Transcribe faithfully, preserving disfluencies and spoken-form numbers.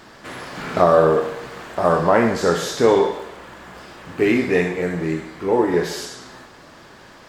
Our, our minds are still bathing in the glorious